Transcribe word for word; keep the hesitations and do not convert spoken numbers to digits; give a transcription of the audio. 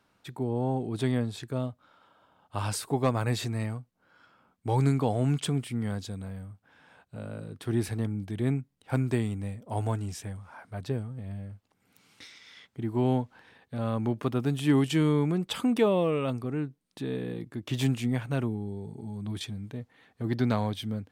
그리고 오정현 씨가 아 수고가 많으시네요. 먹는 거 엄청 중요하잖아요. 어, 조리사님들은 현대인의 어머니세요. 아, 맞아요. 예. 그리고 어, 무엇보다도 요즘은 청결한 거를 이제 그 기준 중에 하나로 놓으시는데 여기도 나오지만